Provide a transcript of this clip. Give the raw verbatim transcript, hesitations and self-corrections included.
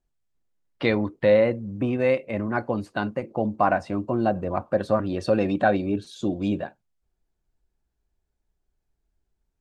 que usted vive en una constante comparación con las demás personas y eso le evita vivir su vida.